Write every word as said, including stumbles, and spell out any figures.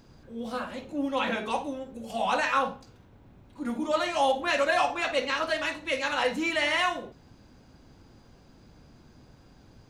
กูหาให้กูหน่อยเถอะก๊อฟกูกูขอแหละเอากูถึงกูโดนไล่ออกแม่โดนไล่ออกแม่เปลี่ยนงานเข้าใจไหมกูเปลี่ยนงานมาหลายที่แล้ว